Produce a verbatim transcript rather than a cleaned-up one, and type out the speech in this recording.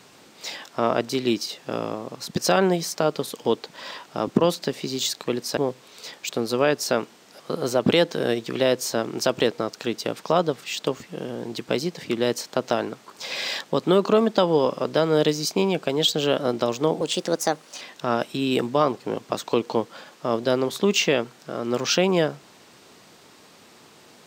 отделить специальный статус от просто физического лица. Что называется, запрет является запрет на открытие вкладов, счетов, депозитов является тотальным. Вот. Ну и кроме того, данное разъяснение, конечно же, должно учитываться и банками, поскольку в данном случае нарушение